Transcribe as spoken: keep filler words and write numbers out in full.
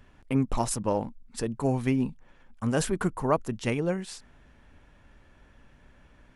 "Impossible," said Gourville, "unless we could corrupt the jailers."